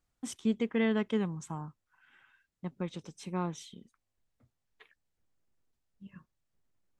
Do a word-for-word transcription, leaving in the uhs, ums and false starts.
話聞いてくれるだけでもさ、やっぱりちょっと違うし。いや